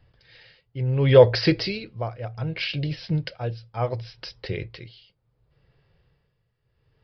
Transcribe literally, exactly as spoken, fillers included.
In New York City war er anschließend als Arzt tätig.